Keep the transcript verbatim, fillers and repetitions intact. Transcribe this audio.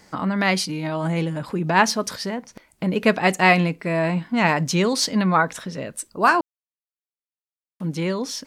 Een ander meisje die al een hele goede basis had gezet. En ik heb uiteindelijk uh, ja, Jills in de markt gezet. Wauw! Van Jills.